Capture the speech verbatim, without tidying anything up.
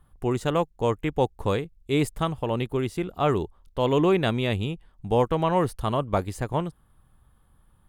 পৰিচালক কৰ্তৃপক্ষই এই স্থান সলনি কৰিছিল আৰু তললৈ নামি আহি বৰ্তমানৰ স্থানত বাগিচাখন স্থাপন কৰিছিল।